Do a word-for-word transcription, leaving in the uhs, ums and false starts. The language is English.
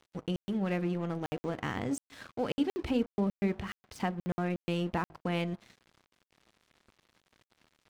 or eating, whatever you want to label it as, or even people who perhaps have known me back when